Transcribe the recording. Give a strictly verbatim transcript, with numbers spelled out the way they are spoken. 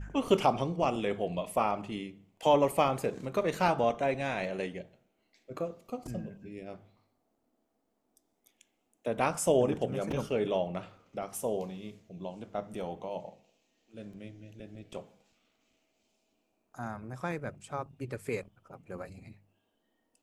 ก็คือทำทั้งวันเลยผมอะฟาร์มทีพอเราฟาร์มเสร็จมันก็ไปฆ่าบอสได้ง่ายอะไรอย่างเงี้ยมันก็ก็สนุกดีครับแต่ดาร์กโซนี่ผมยังไม่เคยลองนะดาร์กโซนี้ผมลองได้แป๊บเดียวก็เล่นไม่ไม่เล่นไม่จบอ่าไม่ค่อยแบบชอบอินเทอร์เฟซครับหรือว่ายังไง